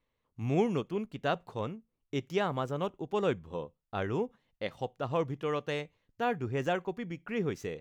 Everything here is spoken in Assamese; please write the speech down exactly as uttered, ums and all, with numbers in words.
মোৰ নতুন কিতাপখন এতিয়া আমাজনত উপলভ্য আৰু এসপ্তাহৰ ভিতৰতে তাৰ দুহেজাৰ কপি বিক্ৰী হৈছে